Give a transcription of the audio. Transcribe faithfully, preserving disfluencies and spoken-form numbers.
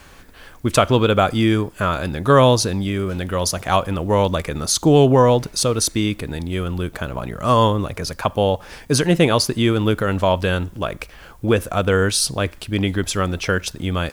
We've talked a little bit about you uh, and the girls, and you and the girls like out in the world, like in the school world, so to speak, and then you and Luke kind of on your own, like as a couple. Is there anything else that you and Luke are involved in, like with others, like community groups around the church that you might